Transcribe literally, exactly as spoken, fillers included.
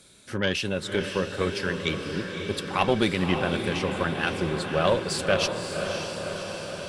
information that's good for a coach or an A D. It's probably going to be beneficial for an athlete as well, especially